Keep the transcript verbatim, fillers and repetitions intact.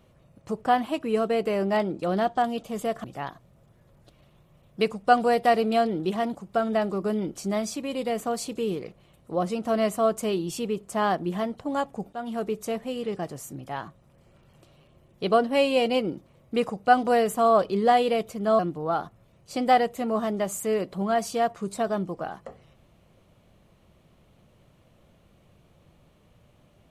북한 핵 위협에 대응한 연합방위 태세 강화입니다. 미 국방부에 따르면 미한 국방당국은 지난 십일일에서 십이일 워싱턴에서 제이십이 차 미한 통합국방협의체 회의를 가졌습니다. 이번 회의에는 미 국방부에서 일라이 레트너 간부와 신다르트 모한다스 동아시아 부차관보가